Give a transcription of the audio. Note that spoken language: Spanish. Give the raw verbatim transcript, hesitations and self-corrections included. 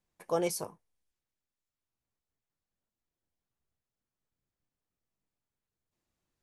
con eso.